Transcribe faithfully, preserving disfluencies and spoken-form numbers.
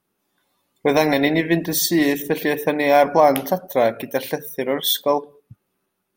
Roedd angen i ni fynd yn syth felly aethon ni â'r blant adre gyda'r llythyr o'r ysgol.